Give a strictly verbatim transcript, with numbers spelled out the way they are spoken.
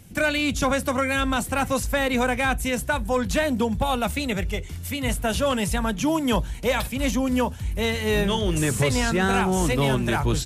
Traliccio, questo programma stratosferico, ragazzi, e sta volgendo un po' alla fine, perché fine stagione, siamo a giugno e a fine giugno eh, non ne se possiamo, ne andrà, se non ne andrà ne possiamo